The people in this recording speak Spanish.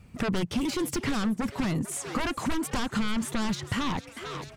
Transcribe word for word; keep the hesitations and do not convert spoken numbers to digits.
for vacations to come with Quince. Go to quince dot com slash pack